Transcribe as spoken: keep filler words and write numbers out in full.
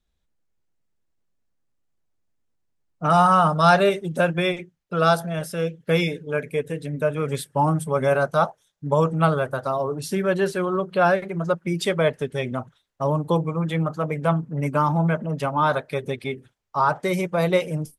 हाँ हाँ, हमारे इधर भी क्लास में ऐसे कई लड़के थे जिनका जो रिस्पांस वगैरह था बहुत नल रहता था, और इसी वजह से वो लोग क्या है कि मतलब पीछे बैठते थे एकदम। और उनको गुरु जी मतलब एकदम निगाहों में अपने जमा रखे थे कि आते ही पहले इन